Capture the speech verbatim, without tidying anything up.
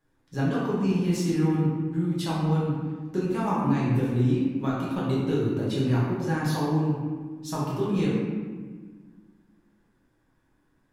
Giám đốc công ty Yesirun Ryu Chang-won từng theo học ngành vật lý và kỹ thuật điện tử tại trường đại học quốc gia Seoul sau khi tốt nghiệp.